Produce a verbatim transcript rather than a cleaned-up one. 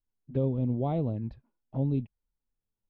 though in Wieland only